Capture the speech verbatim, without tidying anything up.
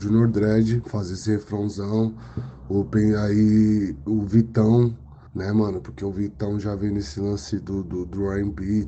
Junior Dredd, fazer esse refrãozão. O, aí o Vitão, né, mano? Porque o Vitão já veio nesse lance do, do, do R and B